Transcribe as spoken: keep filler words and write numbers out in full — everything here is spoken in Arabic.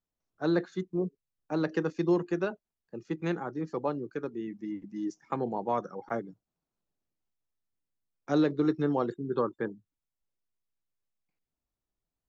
قال لك في اتنين، قال لك كده في دور كده، كان في اتنين قاعدين في بانيو كده بي بي بيستحموا مع بعض او حاجه. قال لك دول اتنين مؤلفين بتوع الفيلم.